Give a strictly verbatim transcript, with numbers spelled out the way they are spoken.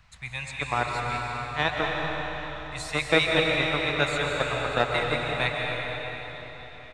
experience के marks भी हैं, तो इससे कई कैंडिडेटों के दस से ऊपर नंबर जाते हैं, लेकिन मैं